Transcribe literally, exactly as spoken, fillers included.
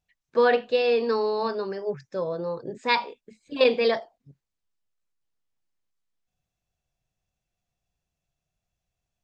porque no, no me gustó, no, o sea, siéntelo.